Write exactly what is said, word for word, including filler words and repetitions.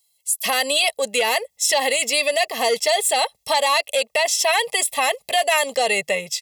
स्थानीय उद्यान शहरी जीवनक हलचलसँ फराक एकटा शान्त स्थान प्रदान करैत अछि।